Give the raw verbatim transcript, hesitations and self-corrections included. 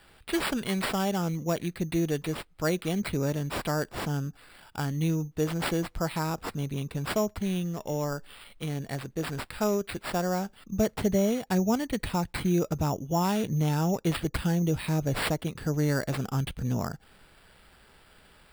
just some insight on what you could do to just break into it and start some uh, new businesses, perhaps maybe in consulting or in as a business coach, et cetera. But today I wanted to talk to you about why now is the time to have a second career as an entrepreneur.